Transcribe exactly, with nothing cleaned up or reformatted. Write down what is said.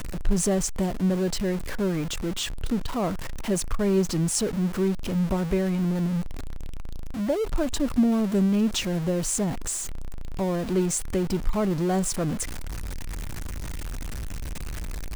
possessed that military courage which Plutarch has praised in certain Greek and barbarian women. They partook more of the nature of their sex, or at least they departed less from its